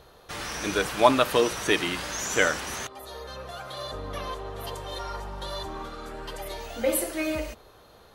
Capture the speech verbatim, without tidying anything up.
in this wonderful city, Perth. Basically,